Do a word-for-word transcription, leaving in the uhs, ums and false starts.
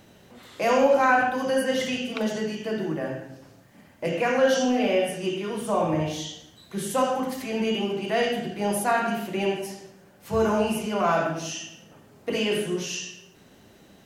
É honrar todas as vítimas da ditadura, aquelas mulheres e aqueles homens que só por defenderem o direito de pensar diferente foram exilados, presos,